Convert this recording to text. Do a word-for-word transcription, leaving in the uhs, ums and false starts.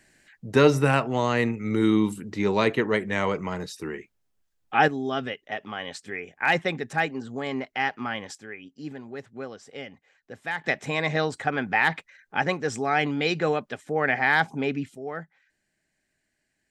Does that line move? Do you like it right now at minus three? I love it at minus three. I think the Titans win at minus three, even with Willis in. The fact that Tannehill's coming back, I think this line may go up to four and a half, maybe four.